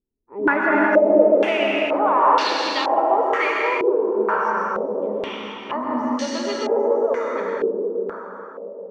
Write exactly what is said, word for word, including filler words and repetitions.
Mas eu eu acho que dá pra você fazer sozinha. Mas não precisa fazer sozinha.